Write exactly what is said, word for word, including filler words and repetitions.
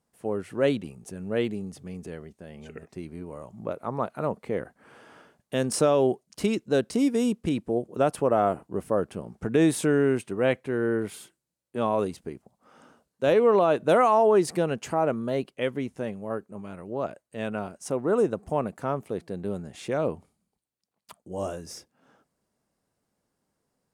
for its ratings, and ratings means everything sure. in the T V world. But I'm like, I don't care. And so t- the T V people, that's what I refer to them, producers, directors, you know, all these people. They were like, they're always going to try to make everything work no matter what. And uh, so really the point of conflict in doing this show was